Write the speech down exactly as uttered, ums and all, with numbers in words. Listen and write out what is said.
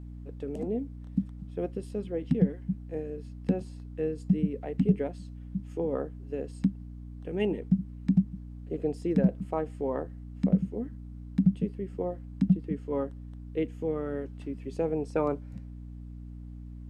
a domain name. So what this says right here is this is the I P address for this domain name. You can see that five four five four, two three four, two three four, eight four, two three seven, and so on.